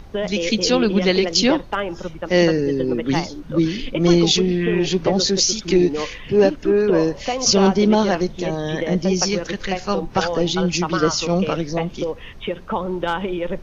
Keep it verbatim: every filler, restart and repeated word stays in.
l'écriture, le goût de la lecture. Euh, oui, oui, mais je, je pense aussi que peu à peu, euh, si on démarre avec un, un désir très très fort de partager une jubilation, par exemple,